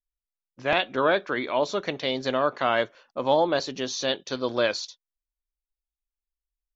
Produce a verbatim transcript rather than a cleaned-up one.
That directory also contains an archive of all messages sent to the list.